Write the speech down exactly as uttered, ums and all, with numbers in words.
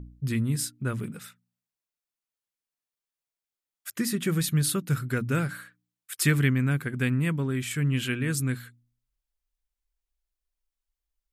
Денис Давыдов. В тысяча восьмисотых годах, в те времена, когда не было еще ни железных